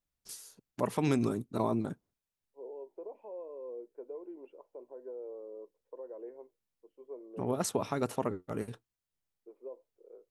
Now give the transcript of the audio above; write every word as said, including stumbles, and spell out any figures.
برفان منه يعني نوعا ما. هو بصراحة كدوري مش أحسن حاجة تتفرج عليها، خصوصا هو إن أسوأ حاجة اتفرج عليها. بالظبط.